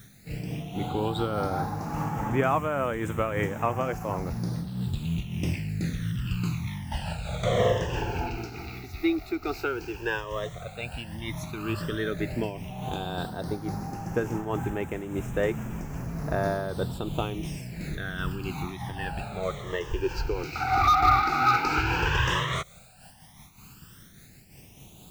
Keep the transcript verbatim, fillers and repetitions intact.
because uh, the other is very, are very strong. It's being too conservative now. I, I think it needs to risk a little bit more. Uh, I think it doesn't want to make any mistake, uh, but sometimes uh, we need to risk a little bit more to make a good score.